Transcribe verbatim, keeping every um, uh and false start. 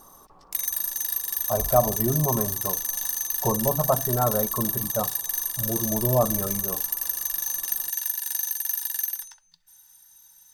Al cabo de un momento, con voz apasionada y contrita, murmuró a mi oído: